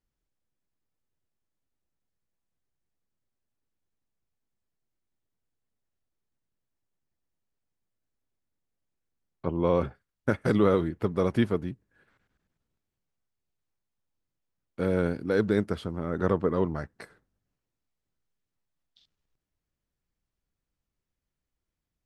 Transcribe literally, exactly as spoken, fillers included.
الله. حلو قوي. طب ده لطيفه دي. آه لا، ابدا انت عشان هجرب الاول معاك.